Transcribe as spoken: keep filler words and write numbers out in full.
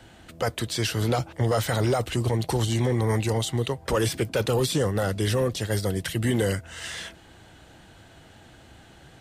Pas toutes ces choses-là. On va faire la plus grande course du monde en endurance moto. Pour les spectateurs aussi, on a des gens qui restent dans les tribunes... Euh,